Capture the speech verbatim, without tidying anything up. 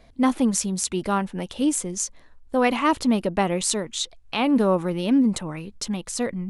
Nothing seems to be gone from the cases, though I'd have to make a better search and go over the inventory to make certain.